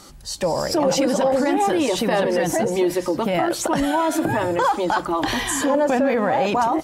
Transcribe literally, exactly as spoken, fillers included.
story. So and she was a princess. A she was a princess musical. The yes. first one was a feminist musical. That's so when we were eight. Well,